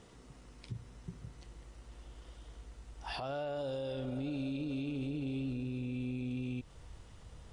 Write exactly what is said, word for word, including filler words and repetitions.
حميم